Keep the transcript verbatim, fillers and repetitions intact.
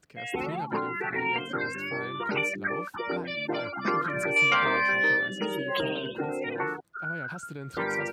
Podcast Trainer bei den Vereinen Letzten Westfalen Kunstlauf. Hi, hi. Übrigens, jetzt sind wir schon auf der Weißen See, alle Kunstlauf. Aber ja, hast du denn Tricks, was